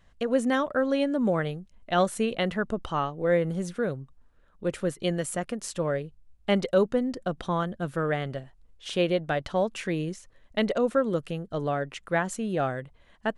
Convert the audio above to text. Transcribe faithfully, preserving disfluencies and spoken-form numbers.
It was now early in the morning. Elsie and her papa were in his room, which was in the second story, and opened upon a veranda, shaded by tall trees and overlooking a large grassy yard at